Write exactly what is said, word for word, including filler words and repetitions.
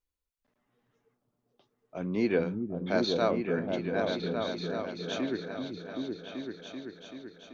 Anita, Anita passed out during gymnastics. She refused.